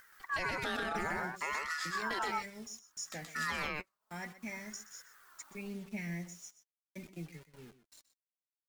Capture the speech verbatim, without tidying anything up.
Videos, discussions, podcasts, screencasts, and interviews.